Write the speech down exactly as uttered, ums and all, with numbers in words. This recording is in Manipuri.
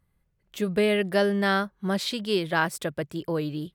ꯖꯨꯕꯦꯔ ꯒꯜꯅ ꯃꯁꯤꯒꯤ ꯔꯥꯁꯇ꯭ꯔꯄꯇꯤ ꯑꯣꯏꯔꯤ꯫